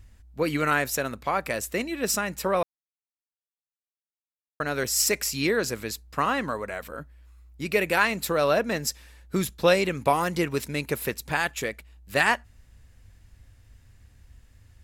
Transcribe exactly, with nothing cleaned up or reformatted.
what you and I have said on the podcast, they need to sign Terrell for another six years of his prime or whatever. You get a guy in Terrell Edmunds who's played and bonded with Minkah Fitzpatrick. That